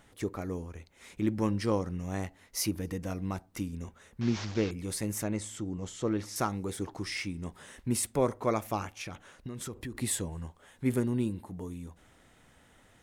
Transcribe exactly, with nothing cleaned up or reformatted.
Dio calore, il buongiorno, eh, si vede dal mattino. Mi sveglio senza nessuno, solo il sangue sul cuscino. Mi sporco la faccia, non so più chi sono. Vivo in un incubo io.